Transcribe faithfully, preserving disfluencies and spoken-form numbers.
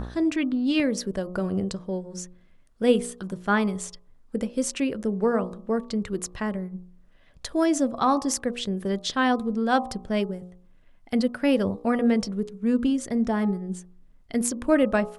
a hundred years without going into holes, lace of the finest, with the history of the world worked into its pattern, toys of all descriptions that a child would love to play with, and a cradle ornamented with rubies and diamonds, and supported by